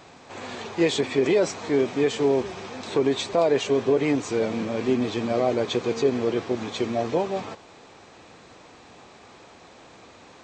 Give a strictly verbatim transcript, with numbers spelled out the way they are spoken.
E și firesc, e și o solicitare și o dorință în linii generale a cetățenilor Republicii Moldova.